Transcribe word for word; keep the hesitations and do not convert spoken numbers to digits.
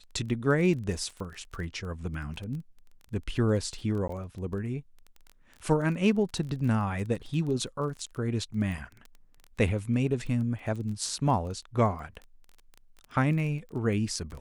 to degrade this first preacher of the mountain, the purest hero of liberty, for unable to deny that he was earth's greatest man, they have made of him heaven's smallest god. Haene reisebil.